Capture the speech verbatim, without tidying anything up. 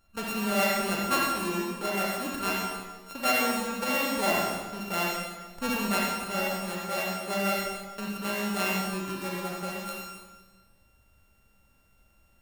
But you know I can't talk to you when I sleep you, so that is very well, he said, putting back the clothes on her bed and staring down into the ears of her.